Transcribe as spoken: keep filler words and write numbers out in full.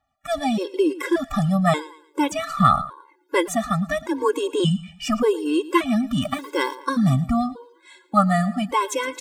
各位旅客朋友们，大家好！本次航班的目的地是位于大洋彼岸的奥兰多，我们为大家